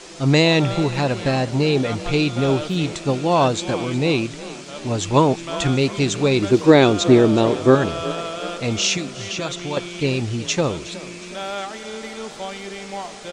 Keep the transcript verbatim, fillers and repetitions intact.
A man who had a bad name and paid no heed to the laws that were made was wont to make his way to the grounds near Mount Vernon and shoot just what game he chose.